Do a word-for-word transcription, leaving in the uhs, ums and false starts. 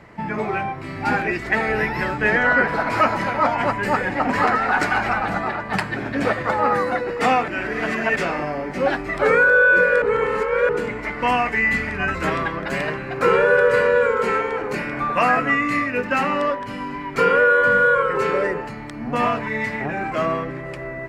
Dolan, I is tailing till there. Bobby the dog, Bobby the dog, Bobby the dog.